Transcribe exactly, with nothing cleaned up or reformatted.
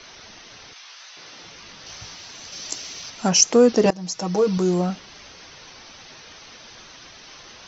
а что это рядом с тобой было